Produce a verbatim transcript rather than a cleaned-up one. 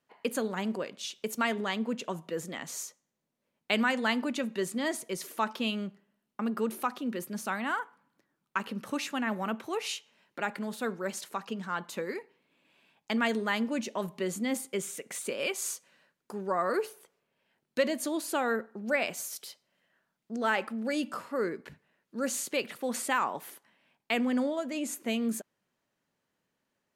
it's a language. It's my language of business. And my language of business is fucking, I'm a good fucking business owner. I can push when I want to push, but I can also rest fucking hard too. And my language of business is success, growth, but it's also rest, like recoup, respect for self. And when all of these things